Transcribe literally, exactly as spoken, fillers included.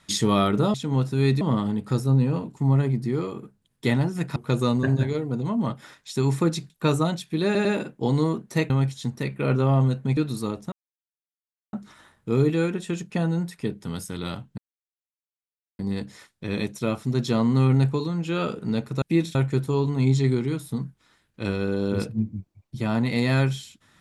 işi vardı. İşi motive ediyor ama hani kazanıyor, kumara gidiyor. Genelde de kazandığını da görmedim ama işte ufacık kazanç bile onu tekrar için tekrar devam etmek istiyordu zaten. Öyle öyle çocuk kendini tüketti mesela. Hani e, etrafında canlı örnek olunca ne kadar bir kötü olduğunu iyice görüyorsun. E, Kesinlikle. Yani eğer